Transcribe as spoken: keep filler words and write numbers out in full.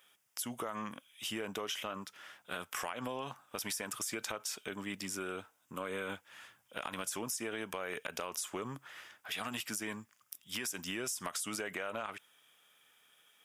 Zugang hier in Deutschland. Äh, Primal, was mich sehr interessiert hat, irgendwie diese neue äh, Animationsserie bei Adult Swim. Habe ich auch noch nicht gesehen. Years and Years, magst du sehr gerne. Habe ich